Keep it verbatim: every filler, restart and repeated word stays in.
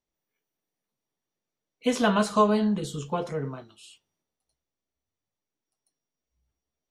Es la más joven de sus cuatro hermanos.